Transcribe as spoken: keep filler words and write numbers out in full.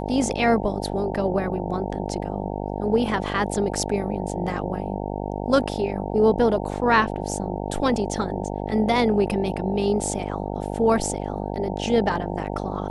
these airboats won't go where we want them to go, and we have had some experience in that way. Look here, we will build a craft of some twenty tons, and then we can make a mainsail, a foresail, and a jib out of that cloth.